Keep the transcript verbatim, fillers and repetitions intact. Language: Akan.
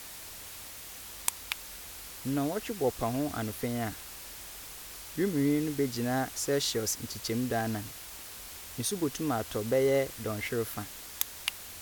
Nnɔnwɔtwe bɔ ɔpa ho anɔpɛ yi a, wimu nwin no bɛgyina Celsius nkyekyɛmu dunnan. Nsu bɛtum atɔ bɛyɛ dɔnhwere fa.